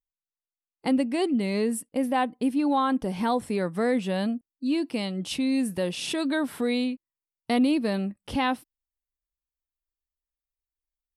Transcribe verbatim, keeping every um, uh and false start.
And the good news is that if you want a healthier version, you can choose the sugar-free and even caffeine